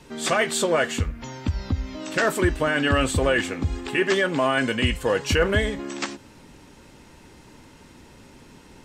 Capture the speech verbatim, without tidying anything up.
Site selection. Carefully plan your installation, keeping in mind the need for a chimney,